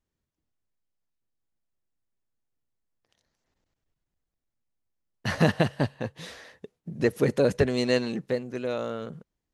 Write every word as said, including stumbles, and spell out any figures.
Después todos terminan en el péndulo